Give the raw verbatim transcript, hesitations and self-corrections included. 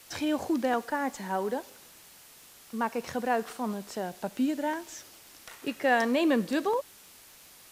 het geheel goed bij elkaar te houden, maak ik gebruik van het uh, papierdraad. Ik uh, neem hem dubbel